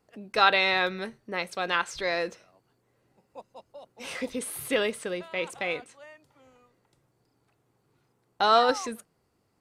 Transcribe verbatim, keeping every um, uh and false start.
Got him. Nice one, Astrid. With his silly, silly face paint. Oh, she's